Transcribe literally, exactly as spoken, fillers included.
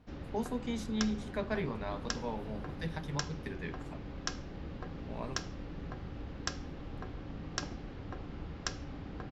放送禁止に引っかかるような言葉をもう本当に吐きまくってるというか、もうあの